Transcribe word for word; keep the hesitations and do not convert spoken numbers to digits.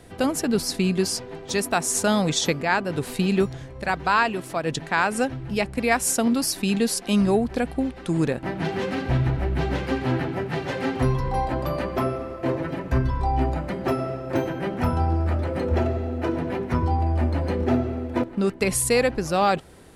importância dos filhos, gestação e chegada do filho, trabalho fora de casa e a criação dos filhos em outra cultura. No terceiro episódio,